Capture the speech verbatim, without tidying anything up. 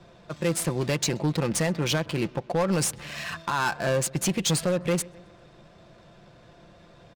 predstavu u Dečijem kulturnom centru Žak ili Pokornost, a specifičnost ove predstave